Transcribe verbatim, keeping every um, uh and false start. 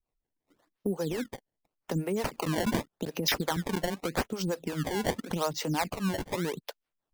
Ugarit també és conegut perquè s'hi van trobar textos de concurs relacionats amb la salut.